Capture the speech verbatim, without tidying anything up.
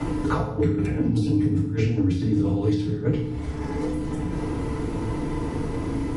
call to repentance and conversion and receive the Holy Spirit.